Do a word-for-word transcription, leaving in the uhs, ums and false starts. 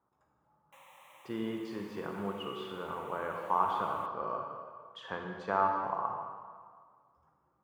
第一季节目主持人为花生和陈嘉华。